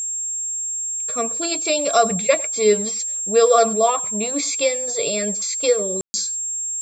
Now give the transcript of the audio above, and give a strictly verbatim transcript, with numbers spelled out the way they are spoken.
Completing objectives will unlock new skins and skills.